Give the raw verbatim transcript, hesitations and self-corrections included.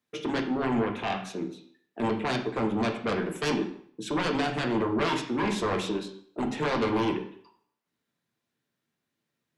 to make more and more toxins, and the plant becomes much better defended. It's a way of not having to waste resources until they need it.